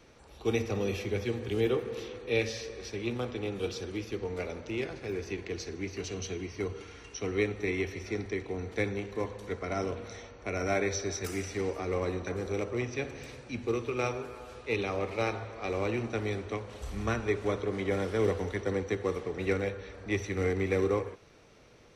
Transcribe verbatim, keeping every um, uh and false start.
con esta modificación, primero, es seguir manteniendo el servicio con garantías, es decir, que el servicio sea un servicio solvente y eficiente con técnicos preparados para dar ese servicio a los ayuntamientos de la provincia, y por otro lado, el ahorrar a los ayuntamientos más de cuatro millones de euros, concretamente cuatro millones diecinueve mil euros.